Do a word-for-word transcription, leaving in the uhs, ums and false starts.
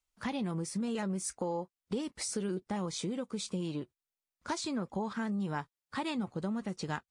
彼の娘や息子をレイプする歌を収録している。歌詞の後半には彼の子供たちが